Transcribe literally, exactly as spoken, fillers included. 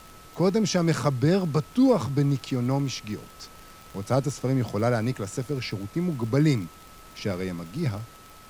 קודם שהמחבר בטוח בניקיונו משגיאות. הוצאת הספרים יכולה להעניק לספר שירותים מוגבלים, שהרי המגיע